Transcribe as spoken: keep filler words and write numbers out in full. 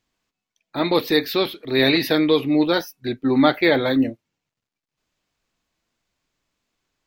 Ambos sexos realizan dos mudas del plumaje al año.